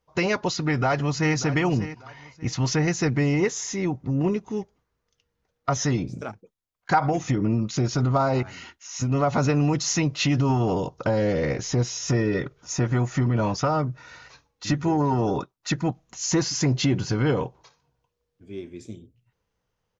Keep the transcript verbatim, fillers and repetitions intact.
tem a possibilidade de você receber um. E se você receber esse, o único, assim, acabou o filme. Você, você não vai, você não vai fazendo muito sentido é, você, você, você ver o filme, não, sabe? Tipo, tipo, Sexto Sentido, você viu? Vi, vi sim.